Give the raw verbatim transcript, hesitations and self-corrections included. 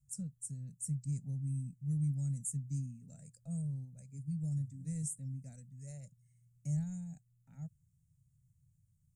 took to to get what we where we wanted to be. Like, oh, like if we want to do this, then we got to do that. And I I